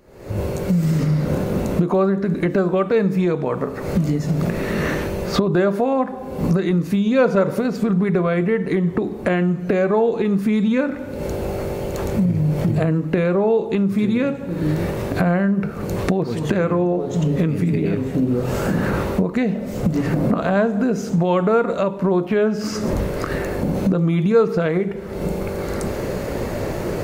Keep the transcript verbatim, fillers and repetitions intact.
because it, it has got an inferior border. Yes, so therefore the inferior surface will be divided into antero-inferior, mm-hmm. antero-inferior mm-hmm. and postero-inferior. Okay. Now as this border approaches the medial side,